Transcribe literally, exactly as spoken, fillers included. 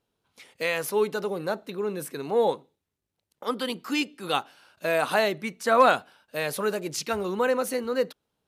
えー、そういったところになってくるんですけども、本当にクイックが、えー、速いピッチャーは、えー、それだけ時間が生まれませんので、